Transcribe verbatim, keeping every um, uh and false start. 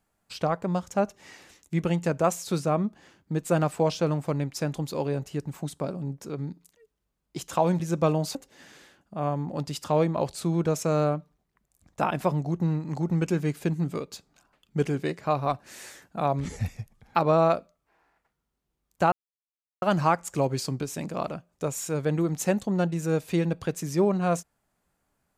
stark gemacht hat. Wie bringt er das zusammen mit seiner Vorstellung von dem zentrumsorientierten Fußball? Und ähm, ich traue ihm diese Balance ähm, und ich traue ihm auch zu, dass er da einfach einen guten, einen guten Mittelweg finden wird. Mittelweg, haha. ähm, aber daran hakt es, glaube ich, so ein bisschen gerade. Dass, äh, wenn du im Zentrum dann diese fehlende Präzision hast,